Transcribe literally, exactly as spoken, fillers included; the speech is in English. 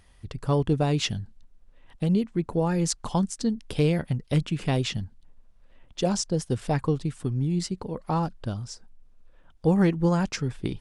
to cultivation, and it requires constant care and education, just as the faculty for music or art does, or it will atrophy.